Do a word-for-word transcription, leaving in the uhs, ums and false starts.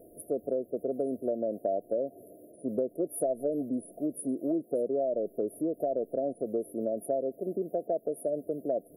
Aceste proiecte trebuie implementate și decât să avem discuții ulterioare pe fiecare tranșă de finanțare, cum din păcate s-a întâmplat.